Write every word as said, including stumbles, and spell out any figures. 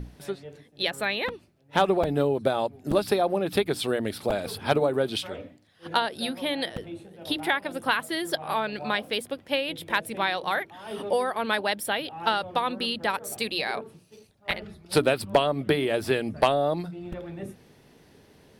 Yes, I am. How do I know about, let's say I want to take a ceramics class. How do I register? Uh, you can keep track of the classes on my Facebook page, Patsy Bile Art, or on my website, uh, bomb-b dot studio. And so that's bomb-b, as in bomb?